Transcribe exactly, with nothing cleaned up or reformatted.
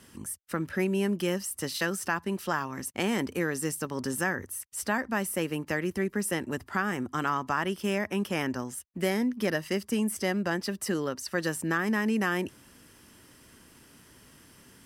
From premium gifts to show-stopping flowers and irresistible desserts, start by saving thirty-three percent with Prime on all body care and candles. Then get a fifteen-stem bunch of tulips for just nine ninety-nine.